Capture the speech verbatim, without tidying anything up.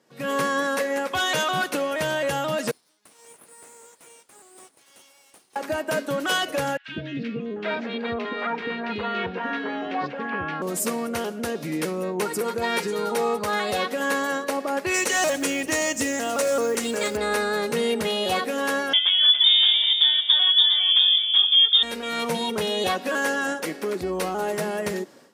Sunan na biyo wato gajo ma ya ga baba D J mi D J o ina na mi me ya ga na o me ya ga ipojo aya